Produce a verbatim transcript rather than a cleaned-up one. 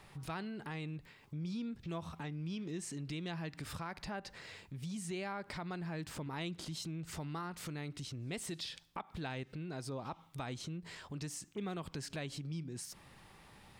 wann ein Meme noch ein Meme ist, indem er halt gefragt hat, wie sehr kann man halt vom eigentlichen Format, von der eigentlichen Message ableiten, also abweichen und es immer noch das gleiche Meme ist.